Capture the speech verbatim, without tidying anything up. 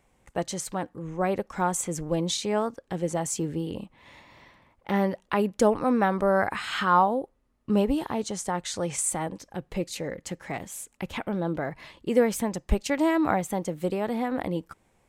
that just went right across his windshield of his S U V. And I don't remember how. Maybe I just actually sent a picture to Chris. I can't remember. Either I sent a picture to him or I sent a video to him, and he